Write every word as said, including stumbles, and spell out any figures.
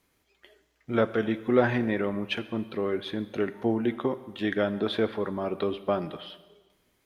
La película generó mucha controversia entre el público, llegándose a formar dos bandos.